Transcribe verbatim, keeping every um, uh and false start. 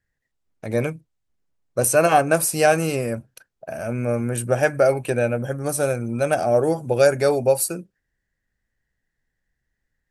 اجانب. بس انا عن نفسي يعني أما مش بحب قوي كده. انا بحب مثلا ان انا اروح بغير جو، بفصل.